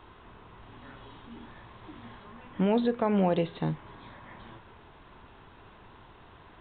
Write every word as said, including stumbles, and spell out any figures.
музыка мориса